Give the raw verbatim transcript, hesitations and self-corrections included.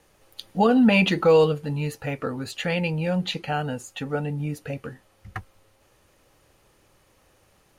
One major goal of the newspaper was training young Chicanas to run a newspaper.